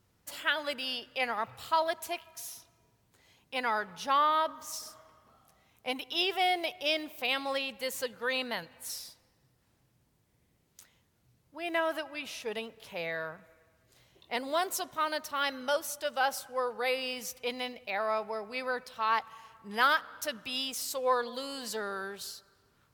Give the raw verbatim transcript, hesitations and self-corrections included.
Mentality in our politics, in our jobs, and even in family disagreements. We know that we shouldn't care. And once upon a time, most of us were raised in an era where we were taught not to be sore losers